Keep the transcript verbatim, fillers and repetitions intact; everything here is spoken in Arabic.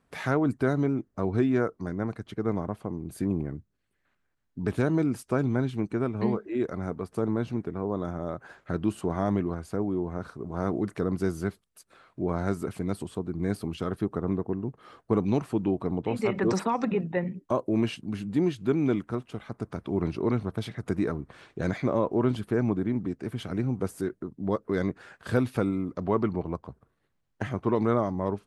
تحاول تعمل، او هي مع انها ما كانتش كده، نعرفها من سنين يعني، بتعمل ستايل مانجمنت كده، اللي هو مم. ايه، انا هبقى ستايل مانجمنت اللي هو انا ه- هدوس وهعمل وهسوي وهخ... وهقول كلام زي الزفت، وههزق في الناس قصاد الناس ومش عارف ايه والكلام ده كله. كنا بنرفض، وكان الموضوع ايه ده، ساعات ده ده بيوصل. صعب جدا. اه، ومش مش دي مش ضمن الكالتشر حتى بتاعت اورنج. اورنج ما فيهاش الحته دي قوي. يعني احنا اه اورنج فيها مديرين بيتقفش عليهم، بس و- يعني خلف الابواب المغلقه. احنا طول عمرنا معروف